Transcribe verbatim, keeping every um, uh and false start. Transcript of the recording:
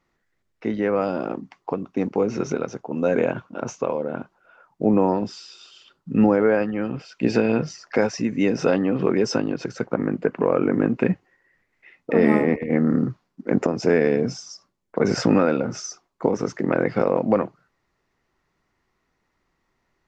que lleva, ¿cuánto tiempo es desde la secundaria hasta ahora? Unos nueve años, quizás, casi diez años o diez años exactamente, probablemente. Uh-huh. Eh, entonces, pues es una de las cosas que me ha dejado, bueno,